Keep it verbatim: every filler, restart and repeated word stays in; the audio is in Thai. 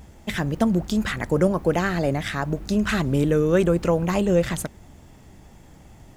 ค่ะไม่ต้อง Booking ผ่าน Agoda Agoda เลยนะคะ Booking ผ่านเมย์เลยโดยตรงได้เลยค่ะ